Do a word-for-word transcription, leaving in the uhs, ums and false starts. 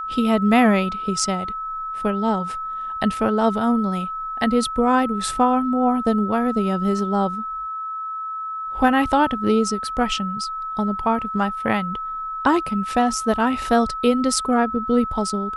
He had married, he said, for love, and for love only, and his bride was far more than worthy of his love. When I thought of these expressions on the part of my friend, I confess that I felt indescribably puzzled.